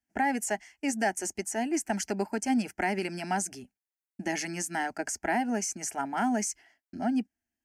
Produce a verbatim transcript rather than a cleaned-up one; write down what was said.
Справиться и сдаться специалистам, чтобы хоть они вправили мне мозги. Даже не знаю, как справилась, не сломалась, но не